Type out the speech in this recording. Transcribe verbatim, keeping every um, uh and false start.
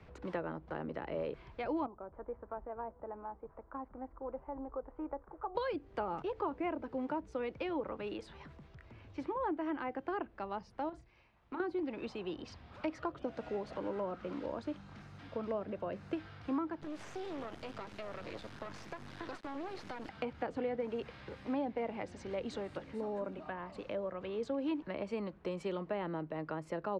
mitä kannattaa ja mitä ei. Ja U M K-chatissa pääsee väittelemään sitten kahdeskymmeneskuudes helmikuuta siitä, että kuka voittaa. Eka kerta kun katsoin Euroviisuja. Siis mulla on tähän aika tarkka vastaus. Mä oon syntynyt yhdeksänkymmentäviisi. Eikö kaksituhattakuusi ollut Lordin vuosi, kun Lordi voitti? Niin mä oon katsonut silloin ekat Euroviisut vasta. Koska mä muistan, että se oli jotenkin meidän perheessä silleen iso juttu, että Lordi pääsi Euroviisuihin. Me esiinnyttiin silloin P M M P:n kanssa siellä kaupungissa.